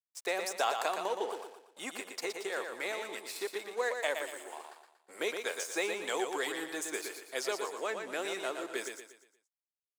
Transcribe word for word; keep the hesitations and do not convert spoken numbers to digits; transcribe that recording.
Stamps dot com Mobile. You can take care of mailing and shipping wherever you want. Make the same no-brainer decision as over one million other businesses.